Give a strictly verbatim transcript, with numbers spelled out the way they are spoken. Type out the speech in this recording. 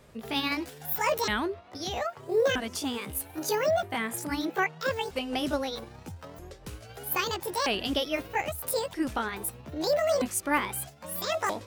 Fan, slow down. You? Not a chance. Join the fast lane for everything Maybelline. Sign up today and get your first two coupons. Maybelline Express. Sample.